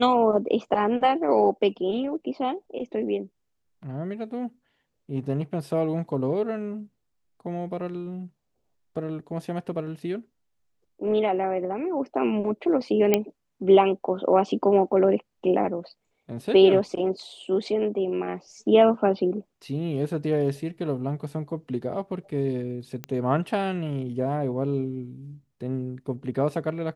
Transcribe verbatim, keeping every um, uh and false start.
No, estándar o pequeño, quizás, estoy bien. Ah, mira tú. ¿Y tenéis pensado algún color en- como para el, para el, ¿cómo se llama esto? Para el sillón. Mira, la verdad me gustan mucho los sillones blancos o así como colores claros, ¿En pero serio? se ensucian demasiado fácil. Sí, eso te iba a decir que los blancos son complicados porque se te manchan y ya igual ten complicado sacarle las